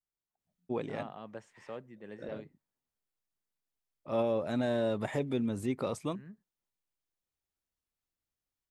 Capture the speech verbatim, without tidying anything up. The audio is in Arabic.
اول يعني. اه اه بس في سعودي ده لذيذ قوي. اه انا بحب المزيكا اصلا.